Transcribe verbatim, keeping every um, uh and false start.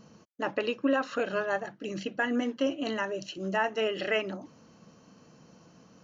La película fue rodada principalmente en la vecindad de El Reno.